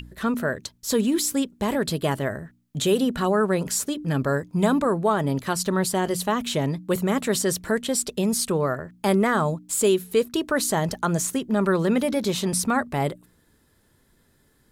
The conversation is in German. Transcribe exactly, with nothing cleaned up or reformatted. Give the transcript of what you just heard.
comfort, so you sleep better together. J D Power ranks Sleep Number number one in customer satisfaction with mattresses purchased in-store. And now, save fifty percent on the Sleep Number Limited Edition Smart Bed.